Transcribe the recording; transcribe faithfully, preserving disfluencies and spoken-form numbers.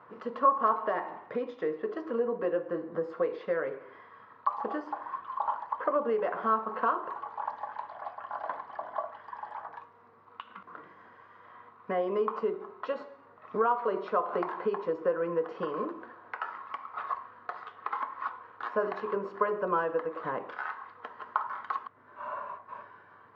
to top up that peach juice with just a little bit of the, the sweet sherry. So just probably about half a cup. Now you need to just roughly chop these peaches that are in the tin so that you can spread them over the cake.